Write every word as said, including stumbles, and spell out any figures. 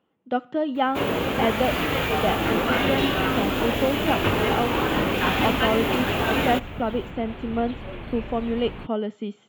Doctor Yang added that citizens can also help health authorities assess public sentiment to formulate policies.